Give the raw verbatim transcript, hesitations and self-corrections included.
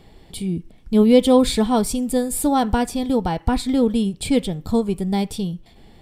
据纽约州十号新增四万八千六百八十六例确诊 COVID 十九，